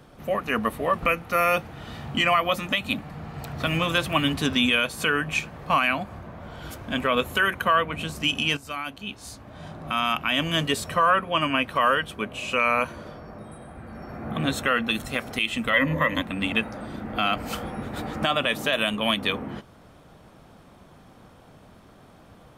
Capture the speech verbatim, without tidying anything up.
fork there before, but uh, you know, I wasn't thinking. So I'm going to move this one into the uh, Surge pile and draw the third card, which is the Iazagis. Uh, I am going to discard one of my cards, which uh, I'm going to discard the Decapitation card. I'm probably not going to need it. Uh, now that I've said it, I'm going to.